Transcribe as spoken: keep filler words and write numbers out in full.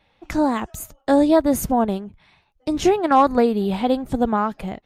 collapsed earlier this morning, injuring an old lady heading for the market.